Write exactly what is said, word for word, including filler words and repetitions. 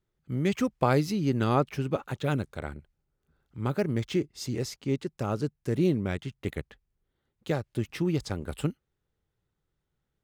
مےٚ چھ پَے ز یہ ناد چھس بہٕ اچانک کران، مگر مےٚ چھ سی ایس کے چہ تازٕ ترین میچٕچ ٹکٹ۔ کیا تُہۍ چھِوٕ یژھان گژھُن؟